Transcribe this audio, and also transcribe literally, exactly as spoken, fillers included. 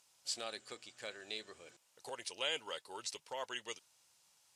It's not a cookie-cutter neighborhood. According to land records, the property where the